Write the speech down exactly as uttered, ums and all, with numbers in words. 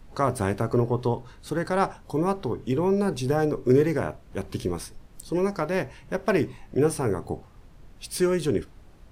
か在宅のこと、それからこの後いろんな時代のうねりがやってきます。その中でやっぱり皆さんがこう必要以上に